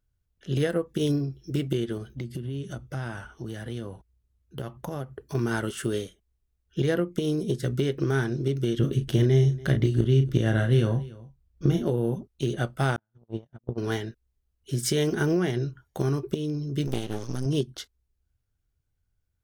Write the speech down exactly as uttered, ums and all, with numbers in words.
Lyero piny bibedo digri apar wi aryo, dok kot omaro cwe. Lyero piny I cabit man bibedo I kine ka digri pyeraryo me o I apar wi angwen. I ceng angwen kono piny bibedo mangic.